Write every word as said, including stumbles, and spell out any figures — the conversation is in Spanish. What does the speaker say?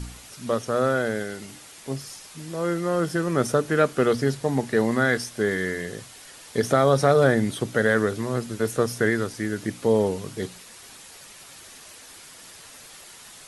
basada en, pues, no, no decir una sátira, pero sí es como que una, este, está basada en superhéroes, ¿no? Es de estas series así de tipo de